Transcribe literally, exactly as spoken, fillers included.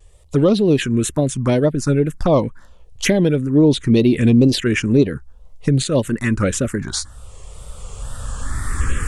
The resolution was sponsored by Representative Poe, chairman of the Rules Committee and administration leader, himself an anti-suffragist.